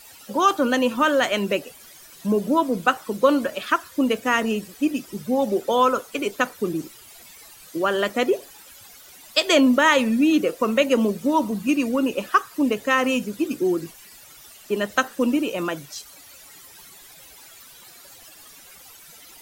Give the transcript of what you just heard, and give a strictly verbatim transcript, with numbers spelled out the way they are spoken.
gooto nani holla en bege mo goobu bakko gonɗo e hakkunde kaareji ɗiɗi goobu oolo eɗe takkondiri walla kadi eɗen mbaawi wiide ko mbege mo goobu giri woni e hakkunde kaareji ɗiɗi ooli ina takkondiri e majji